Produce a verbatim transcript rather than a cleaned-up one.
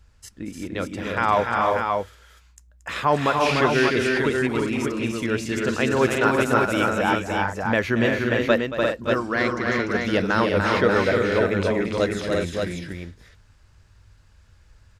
you know, to how how how much how sugar much is quickly released into your system. I know it's not, it's not the exact, exact measurement, measurement, but but they're ranked in terms of the amount of sugar that will go into your bloodstream.